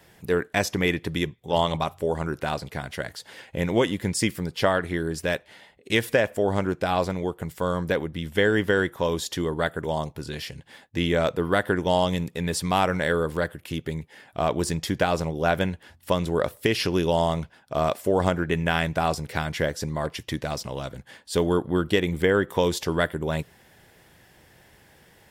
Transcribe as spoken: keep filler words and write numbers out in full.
They're estimated to be along about four hundred thousand contracts. And what you can see from the chart here is that if that four hundred thousand were confirmed, that would be very, very close to a record long position. The uh, the record long in, in this modern era of record keeping uh, was in two thousand eleven. Funds were officially long uh, four hundred nine thousand contracts in March of two thousand eleven. So we're we're getting very close to record length.